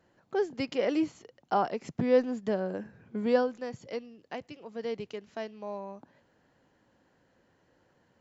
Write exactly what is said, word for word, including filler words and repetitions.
cause they can at least uh experience the realness and I think over there they can find more